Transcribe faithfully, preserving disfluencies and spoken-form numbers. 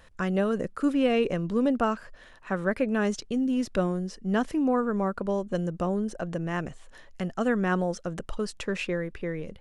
I know that Cuvier and Blumenbach have recognized in these bones nothing more remarkable than the bones of the mammoth and other mammals of the post-tertiary period.